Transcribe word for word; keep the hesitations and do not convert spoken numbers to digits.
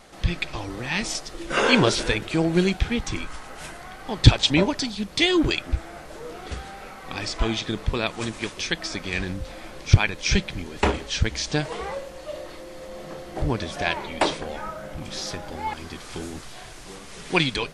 Pick a rest? You must think you're really pretty. Don't touch me, what are you doing? I suppose you're going to pull out one of your tricks again and try to trick me with it, you trickster. What is that used for, you simple-minded fool? What are you doing?